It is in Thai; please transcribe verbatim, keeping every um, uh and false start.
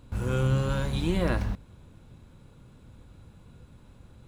เฮ้ย